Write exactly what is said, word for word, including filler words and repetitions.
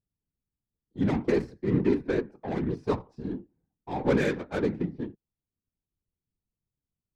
Il encaisse une défaite en huit sorties en relève avec l'équipe.